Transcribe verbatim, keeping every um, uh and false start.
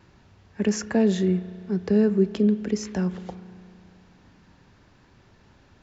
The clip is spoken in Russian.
расскажи а то я выкину приставку